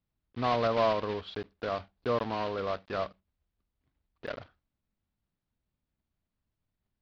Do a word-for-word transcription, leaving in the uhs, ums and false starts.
Nalle Vauruus sitten ja Jorma Ollilat ja tiedä.